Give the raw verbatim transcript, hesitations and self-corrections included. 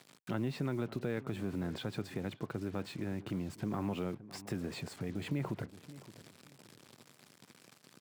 A nie się nagle tutaj jakoś wywnętrzać, otwierać, pokazywać, kim jestem, a może wstydzę się swojego śmiechu. Tak.